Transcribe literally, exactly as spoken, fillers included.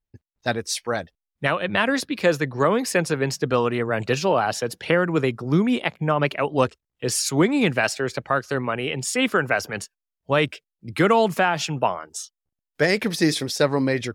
that it's spread. Now, it matters because the growing sense of instability around digital assets paired with a gloomy economic outlook is swinging investors to park their money in safer investments like good old-fashioned bonds. Bankruptcies from several major